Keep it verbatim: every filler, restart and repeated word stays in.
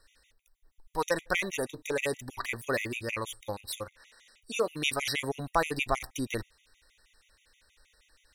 poter prendere tutte le Red Bull che volevi, che era lo sponsor. Io mi facevo un paio di partite